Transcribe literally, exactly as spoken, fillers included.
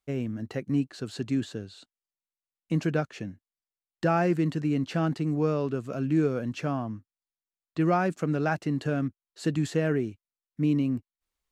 Game and techniques of seducers. Introduction. Dive into the enchanting world of allure and charm. Derived from the Latin term seducere, meaning